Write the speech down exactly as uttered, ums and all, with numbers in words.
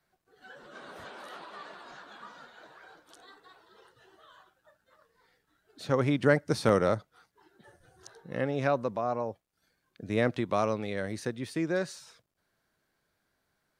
So he drank the soda, and he held the bottle, the empty bottle in the air. He said, "You see this?